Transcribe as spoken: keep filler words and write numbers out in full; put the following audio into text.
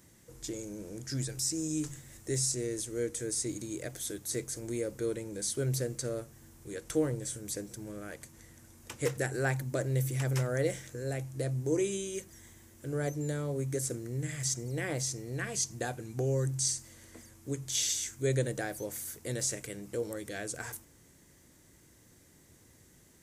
watching Drews M C. This is Road to a City episode six, and we are building the swim center. We are touring the swim center more like. Hit that like button if you haven't already. Like that booty. And right now we got some nice, nice, nice diving boards, which we're gonna dive off in a second. Don't worry guys. I have